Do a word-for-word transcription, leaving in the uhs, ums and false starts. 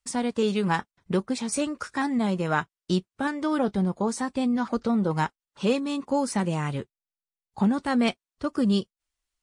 されているが、ろくしゃせん区間内では、一般道路との交差点のほとんどが平面交差である。このため、特に、